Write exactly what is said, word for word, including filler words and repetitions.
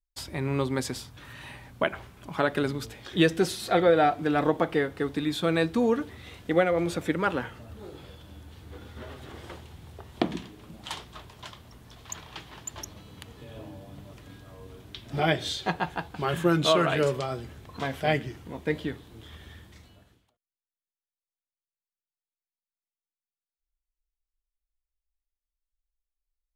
en unos meses. Bueno, ojalá que les guste. Y este es algo de la, de la ropa que, que utilizo en el tour. Y bueno, vamos a firmarla. Nice. My friend Sergio right. Valli. My friend. Thank you. Well, thank you.